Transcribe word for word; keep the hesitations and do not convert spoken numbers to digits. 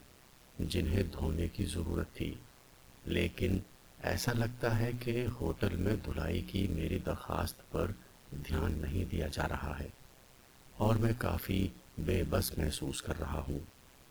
जिन्हें धोने की ज़रूरत थी, लेकिन ऐसा लगता है कि होटल में धुलाई की मेरी दरख्वास्त पर ध्यान नहीं दिया जा रहा है और मैं काफ़ी बेबस महसूस कर रहा हूँ।